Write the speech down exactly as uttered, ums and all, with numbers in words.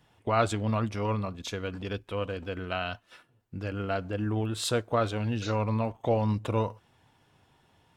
quasi uno al giorno, diceva il direttore del, del, dell'U L S, quasi ogni giorno contro